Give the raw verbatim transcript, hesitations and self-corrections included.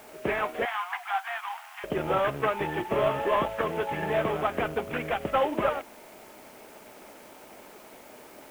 Downtown, you love, furniture, drugs, drugs, some dinero. I got the big, I sold up.